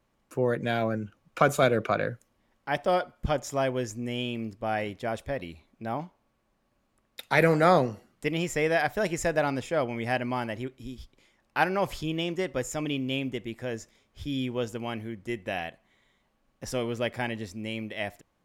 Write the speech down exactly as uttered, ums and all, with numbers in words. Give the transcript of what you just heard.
for it now. And putt slide or putter? I thought putt slide was named by Josh Petty. No? I don't know. Didn't he say that? I feel like he said that on the show when we had him on, that he, he I don't know if he named it, but somebody named it because he was the one who did that. So it was like kind of just named after.